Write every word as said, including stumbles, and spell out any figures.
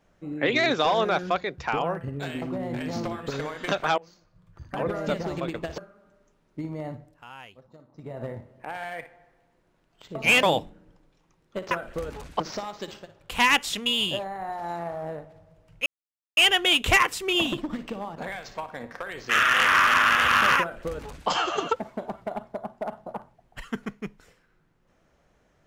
Are you guys all in that fucking tower? Hey, hey, Storms, can we be How? I would step on fucking. D-man. Hi. Let's jump together. Hi. Handle. It's a, a sausage. Catch me. Uh... Anime, catch me! Oh my god. That guy's fucking crazy. Ah!